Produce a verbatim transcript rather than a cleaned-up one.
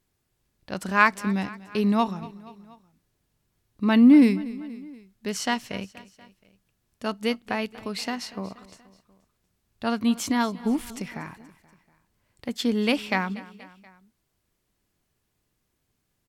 Dat raakte me enorm. Maar nu besef ik dat dit bij het proces hoort. Dat het niet snel hoeft te gaan. Dat je lichaam